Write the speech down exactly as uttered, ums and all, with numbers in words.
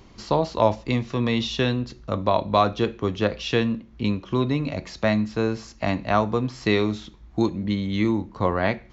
Source of information about budget projection, including expenses and album sales, would be you, correct?